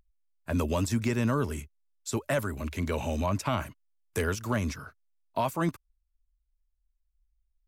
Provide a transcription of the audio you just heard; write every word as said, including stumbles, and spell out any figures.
And the ones who get in early so everyone can go home on time. There's Grainger, offering